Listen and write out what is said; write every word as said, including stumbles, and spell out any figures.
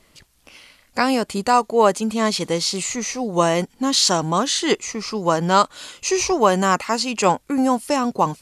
刚刚有提到过，今天要写的是叙述文。那什么是叙述文呢？叙述文啊，它是一种运用非常广